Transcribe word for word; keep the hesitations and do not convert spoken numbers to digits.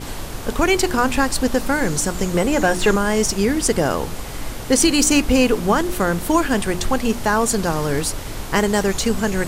according to contracts with the firm, something many of us surmised years ago. The C D C paid one firm four hundred twenty thousand dollars and another two hundred